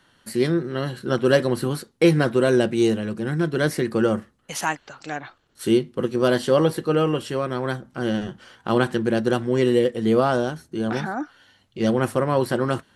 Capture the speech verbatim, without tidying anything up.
Si bien no es natural, como si vos, es natural la piedra, lo que no es natural es el color, Exacto, claro. ¿sí? Porque para llevarlo ese color lo llevan a unas, eh, a unas temperaturas muy ele- elevadas, digamos, Ajá. y de alguna forma usan unos